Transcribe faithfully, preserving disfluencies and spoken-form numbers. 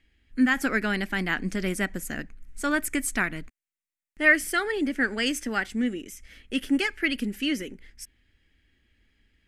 And that's what we're going to find out in today's episode. So let's get started. There are so many different ways to watch movies. It can get pretty confusing.